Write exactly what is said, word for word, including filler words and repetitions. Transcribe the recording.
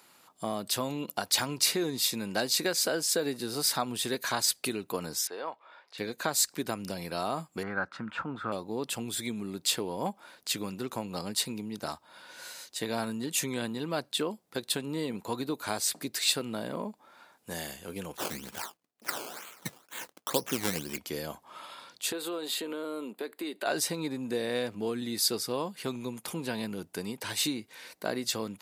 어, 정, 아, 장채은 씨는 날씨가 쌀쌀해져서 사무실에 가습기를 꺼냈어요. 제가 가습기 담당이라 매일 아침 청소하고 정수기 물로 채워 직원들 건강을 챙깁니다. 제가 하는 일 중요한 일 맞죠? 백천님, 거기도 가습기 트셨나요? 네, 여긴 없습니다. 커피 보내드릴게요. 최수원 씨는 백디 딸 생일인데 멀리 있어서 현금 통장에 넣었더니 다시 딸이 저한테